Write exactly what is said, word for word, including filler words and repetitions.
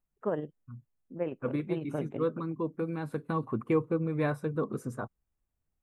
बिल्कुल बिल्कुल कभी भी किसी बिल्कुल बिल्कुल। जरूरतमंद को उपयोग में आ सकता है, खुद के उपयोग में भी आ सकता है, उस हिसाब